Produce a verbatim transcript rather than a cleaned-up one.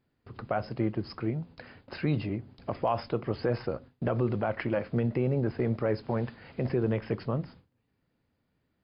capacity to screen. three G, a faster processor, double the battery life, maintaining the same price point in say the next six months.